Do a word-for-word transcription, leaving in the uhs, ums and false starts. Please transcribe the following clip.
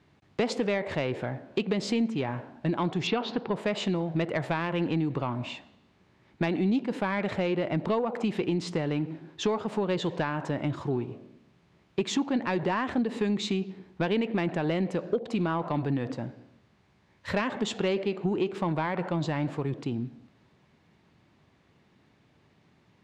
Beste werkgever, ik ben Cynthia, een enthousiaste professional met ervaring in uw branche. Mijn unieke vaardigheden en proactieve instelling zorgen voor resultaten en groei. Ik zoek een uitdagende functie waarin ik mijn talenten optimaal kan benutten. Graag bespreek ik hoe ik van waarde kan zijn voor uw team.